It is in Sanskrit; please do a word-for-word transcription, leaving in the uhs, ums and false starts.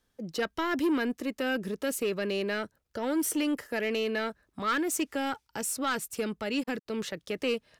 जपाभिमन्त्रितघृतसेवनेन कौन्सलिङ्ग् करणेन मानसिक अस्वास्थ्यं परिहर्तुं शक्यते